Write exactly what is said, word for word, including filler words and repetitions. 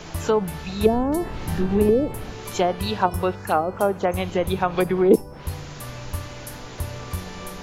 So biar duit jadi hamba kau, kau jangan jadi hamba duit.